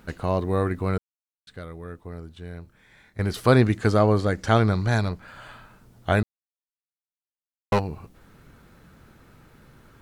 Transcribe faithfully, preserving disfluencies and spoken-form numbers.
I called, we're already going to, just got to work, going to the gym. And it's funny because I was like telling them, man, I'm, I know